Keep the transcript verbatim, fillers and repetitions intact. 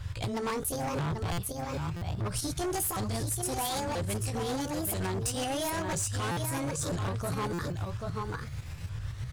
in the Mont Zealand, the Mont Zealand. Well, he can decide today with communities in Ontario, Wisconsin, and Oklahoma. And Oklahoma.